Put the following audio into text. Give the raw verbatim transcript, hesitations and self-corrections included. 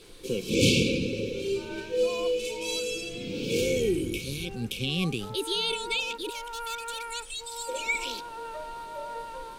Cotton candy. If you ate all that, you'd have enough energy to run through the whole day.